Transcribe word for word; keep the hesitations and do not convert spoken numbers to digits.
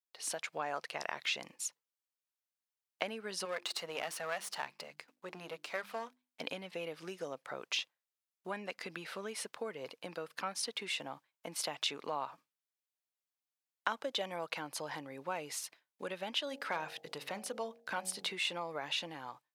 to such wildcat actions. Any resort to the S O S tactic would need a careful and innovative legal approach, one that could be fully supported in both constitutional and statute law. ALPA General Counsel Henry Weiss would eventually craft a defensible constitutional rationale